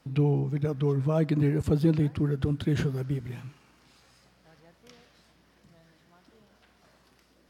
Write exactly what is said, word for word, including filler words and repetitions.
do vereador Wagner fazer a leitura de um trecho da Bíblia.